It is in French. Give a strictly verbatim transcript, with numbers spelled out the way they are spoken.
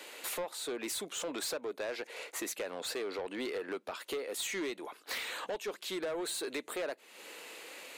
force les soupçons de sabotage. C'est ce qu'a annoncé aujourd'hui le parquet suédois. En Turquie, la hausse des prix à la